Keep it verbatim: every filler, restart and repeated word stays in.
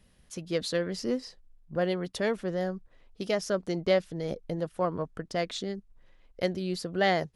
to give services, but in return for them, he got something definite in the form of protection and the use of land.